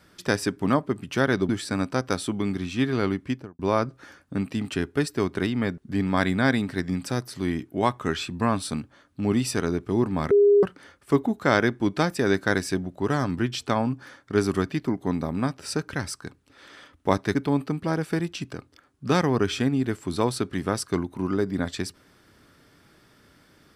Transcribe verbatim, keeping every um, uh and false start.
Ăștia se puneau pe picioare dându-și sănătatea sub îngrijirile lui Peter Blood, în timp ce peste o treime din marinarii încredințați lui Walker și Bronson muriseră de pe urma răzilor, făcu ca reputația de care se bucura în Bridgetown răzvrătitul condamnat să crească. Poate cât o întâmplare fericită, dar orășenii refuzau să privească lucrurile din acest